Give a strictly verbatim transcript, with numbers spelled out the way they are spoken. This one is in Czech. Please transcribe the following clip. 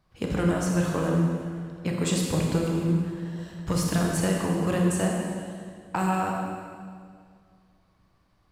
Je pro nás vrcholem, jakože sportovním, po stránce konkurence a